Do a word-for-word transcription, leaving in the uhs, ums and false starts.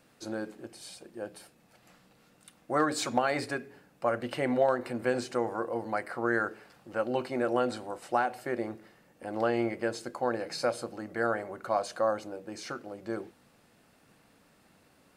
And it, it's, it's we always surmised it, but I became more convinced over, over my career that looking at lenses were flat-fitting and laying against the cornea excessively bearing would cause scars, and that they certainly do.